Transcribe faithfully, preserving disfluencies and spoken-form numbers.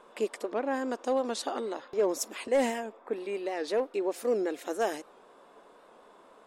كيكتب برا ما توا ما شاء الله، يوم سمح لها كل ليلة جو يوفروا لنا الفضاء.